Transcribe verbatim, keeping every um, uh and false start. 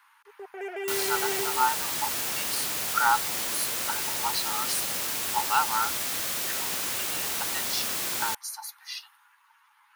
Seven provider of these graphics and processors, however, drew immediate attention and suspicion.